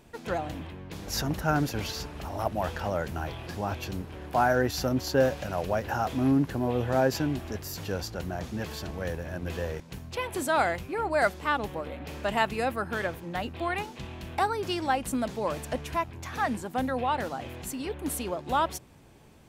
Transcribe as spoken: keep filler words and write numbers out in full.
Thrilling. Sometimes there's a lot more color at night. Watching fiery sunset and a white hot moon come over the horizon, it's just a magnificent way to end the day. Chances are you're aware of paddleboarding, but have you ever heard of nightboarding? L E D lights on the boards attract tons of underwater life, so you can see what lobsters